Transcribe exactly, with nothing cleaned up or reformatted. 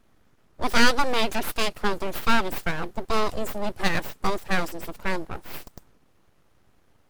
With all the major stakeholders satisfied, the bill easily passed both houses of Congress.